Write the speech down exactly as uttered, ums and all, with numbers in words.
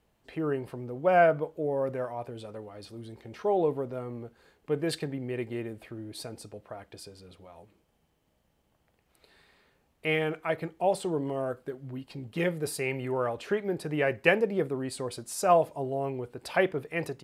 peering from the web or their authors otherwise losing control over them, but this can be mitigated through sensible practices as well. And I can also remark that we can give the same U R L treatment to the identity of the resource itself along with the type of entity